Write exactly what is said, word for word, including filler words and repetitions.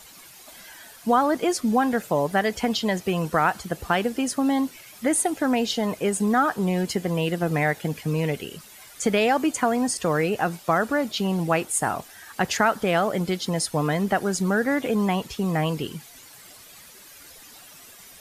While it is wonderful that attention is being brought to the plight of these women, this information is not new to the Native American community. Today I'll be telling the story of Barbara Jean Whitesell, a Troutdale Indigenous woman that was murdered in nineteen ninety.